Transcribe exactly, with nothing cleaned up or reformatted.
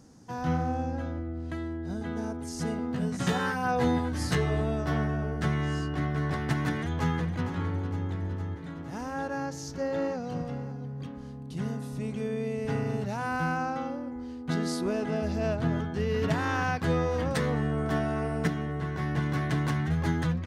I'm not the same as I once was. How'd I stay up? Can't figure it out. Just where the hell did I go?